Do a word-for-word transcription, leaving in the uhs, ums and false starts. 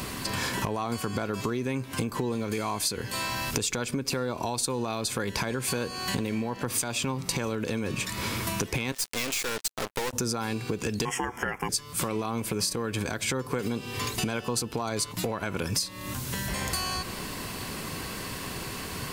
allowing for better breathing and cooling of the officer. The stretch material also allows for a tighter fit and a more professional, tailored image. The pants and shirts are both designed with additional pockets for allowing for the storage of extra equipment, medical supplies, or evidence.